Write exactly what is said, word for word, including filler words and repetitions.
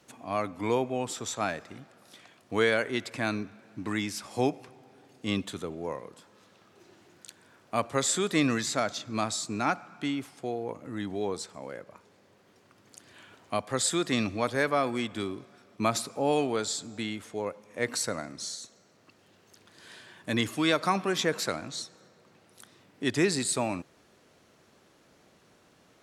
our global society where it can breathe hope into the world. Our pursuit in research must not be for rewards, however. Our pursuit in whatever we do must always be for excellence. And if we accomplish excellence, it is its own